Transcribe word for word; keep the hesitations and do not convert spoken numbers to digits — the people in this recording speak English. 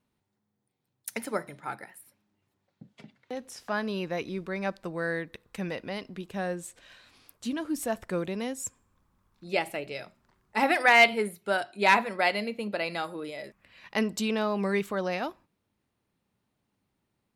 it's a work in progress. It's funny that you bring up the word commitment because do you know who Seth Godin is? Yes, I do. I haven't read his book. Yeah, I haven't read anything, but I know who he is. And do you know Marie Forleo?